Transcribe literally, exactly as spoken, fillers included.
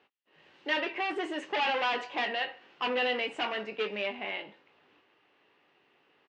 Now, because this is quite a large cabinet, I'm going to need someone to give me a hand.